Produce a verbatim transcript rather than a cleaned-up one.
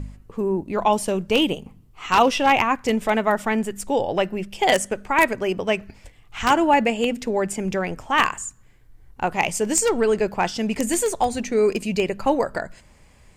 who you're also dating. How should I act in front of our friends at school? Like, we've kissed, but privately, but like, how do I behave towards him during class? Okay, so this is a really good question because this is also true if you date a coworker.